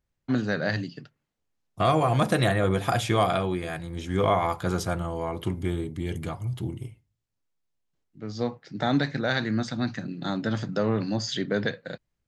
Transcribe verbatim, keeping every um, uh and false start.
عامل زي الاهلي كده. اه هو عامة يعني ما بيلحقش يقع قوي، يعني مش بيقع كذا سنة وعلى طول بي... بيرجع على طول يعني. بالظبط، انت عندك الاهلي مثلا كان عندنا في الدوري المصري بادئ